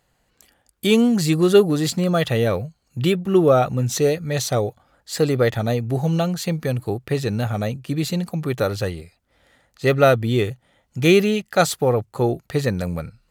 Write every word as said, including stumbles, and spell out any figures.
इं जिगुजौ गुजिस्नि माइथायाव, डीप ब्लूआ मोनसे मेचआव सोलिबाय थानाय बुहुमनां चेम्पियनखौ फेजेन्नो हानाय गिबिसिन कम्पिउटार जायो, जेब्ला बियो गैरी कास्परभखौ फेजेनदोंमोन।